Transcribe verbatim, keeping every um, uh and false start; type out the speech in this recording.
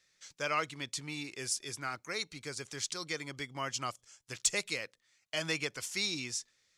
that argument to me is is not great, because if they're still getting a big margin off the ticket and they get the fees,